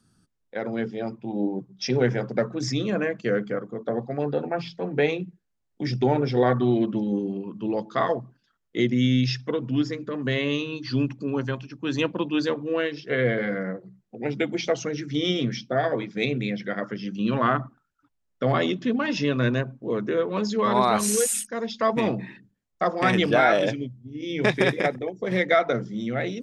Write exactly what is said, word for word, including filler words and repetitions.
era um evento, tinha o evento da cozinha, né, que era, que era o que eu estava comandando, mas também os donos lá do, do, do local, eles produzem também, junto com o evento de cozinha, produzem algumas, é, algumas degustações de vinhos, tal, e vendem as garrafas de vinho lá. Então aí tu imagina, né? Pô, deu onze horas da noite, os Nossa, caras estavam estavam já animados é. no vinho, o feriadão foi regado a vinho. Aí